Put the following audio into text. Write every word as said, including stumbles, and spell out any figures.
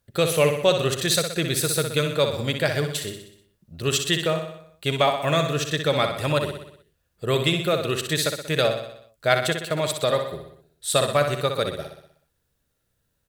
ଏକ ସ୍ୱଳ୍ପ ଦୃଷ୍ଟିଶକ୍ତି ବିଶେଷଜ୍ଞଙ୍କ ଭୂମିକା ହେଉଛି ଦୃଷ୍ଟିକ କିମ୍ବା ଅଣଦୃଷ୍ଟିକ ମାଧ୍ୟମରେ ରୋଗୀଙ୍କ ଦୃଷ୍ଟିଶକ୍ତିର କାର୍ଯ୍ୟକ୍ଷମ ସ୍ତରକୁ ସର୍ବାଧିକ କରିବା।